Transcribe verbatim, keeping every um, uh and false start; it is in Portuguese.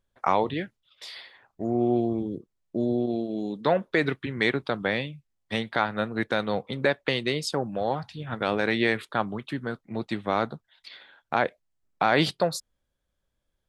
Áurea. O, o Dom Pedro I também, reencarnando, gritando independência ou morte. A galera ia ficar muito motivado. A- Ayrton